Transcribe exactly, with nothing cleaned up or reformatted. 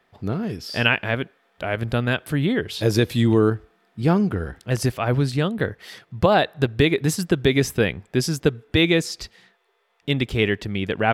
Nice. And I, I haven't I haven't done that for years. As if you were younger. As if I was younger. But the big this is the biggest thing. This is the biggest indicator to me that